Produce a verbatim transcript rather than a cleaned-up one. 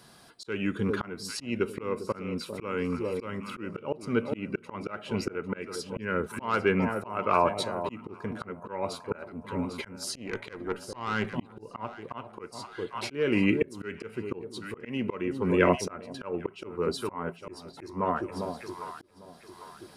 So you can kind of see the flow of funds flowing flowing through. But ultimately, the transactions that it makes, you know, five in, five out, people can kind of grasp that and can, can see, okay, we've got five equal out, outputs. Clearly, it's very difficult for anybody from the outside to tell which of those five is, is mine.